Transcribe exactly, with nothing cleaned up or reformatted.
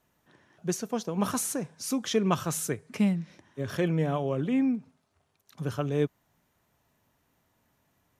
בסופו של דבר, מחסה, סוג של מחסה. כן. החל מהאוהלים וכלה